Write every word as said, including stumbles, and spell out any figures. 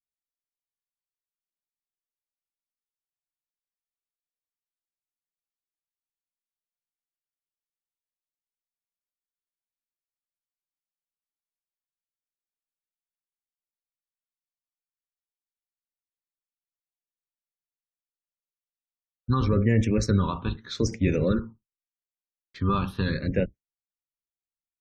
Non, je vois bien, tu vois, ça me rappelle quelque chose qui est drôle. Tu vois, c'est intéressant.